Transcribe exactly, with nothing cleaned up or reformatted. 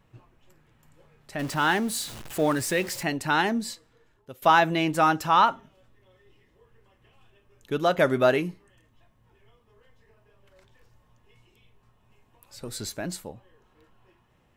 ten times. Four and a six, ten times. The five names on top. Good luck, everybody. So suspenseful.